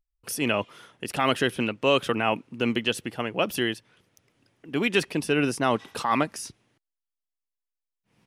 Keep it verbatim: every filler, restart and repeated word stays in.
you know, these comic strips in the books, or now them be just becoming web series, do we just consider this now comics?